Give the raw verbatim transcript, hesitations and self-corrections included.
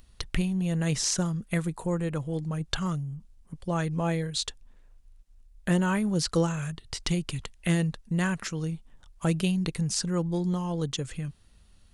"To pay me a nice sum every quarter to hold my tongue," replied Myers. And I was glad to take it, and, naturally, I gained a considerable knowledge of him.